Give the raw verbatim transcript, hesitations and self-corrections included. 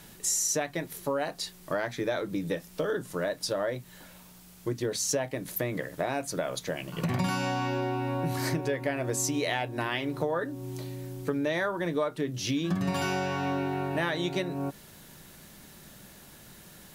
second fret, or actually that would be the third fret, sorry, with your second finger. That's what I was trying to get at. To kind of a C add nine chord. From there, we're going to go up to a G. Now you can